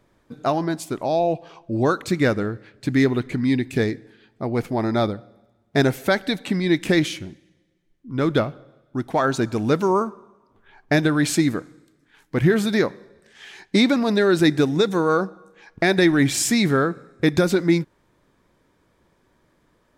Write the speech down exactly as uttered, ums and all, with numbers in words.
elements that all work together to be able to communicate uh, with one another. And effective communication, no duh, requires a deliverer and a receiver. But here's the deal. Even when there is a deliverer and a receiver, it doesn't mean